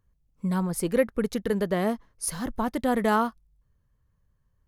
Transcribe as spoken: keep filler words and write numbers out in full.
நாம சிகரெட் பிடிச்சுட்டு இருந்தத சார் பாத்துட்டாருடா.